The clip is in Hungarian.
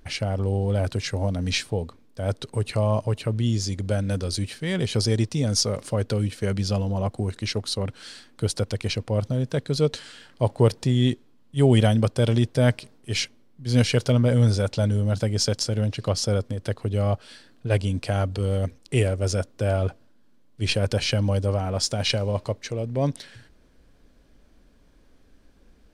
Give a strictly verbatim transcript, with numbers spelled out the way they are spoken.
vásárló lehet, hogy soha nem is fog. Tehát, hogyha, hogyha bízik benned az ügyfél, és azért itt ilyen fajta ügyfélbizalom alakul ki sokszor köztetek és a partneritek között, akkor ti jó irányba terelitek, és bizonyos értelemben önzetlenül, mert egész egyszerűen csak azt szeretnétek, hogy a leginkább élvezettel viseltessen majd a választásával kapcsolatban.